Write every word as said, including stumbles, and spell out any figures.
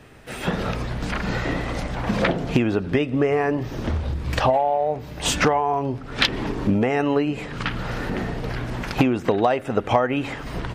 He was a big man, tall, strong, manly. He was the life of the party.